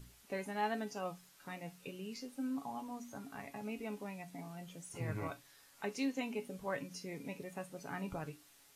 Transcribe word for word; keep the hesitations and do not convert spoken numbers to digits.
there's an element of kind of elitism almost, and I, I maybe I'm going against my own interests here, mm-hmm. but I do think it's important to make it accessible to anybody.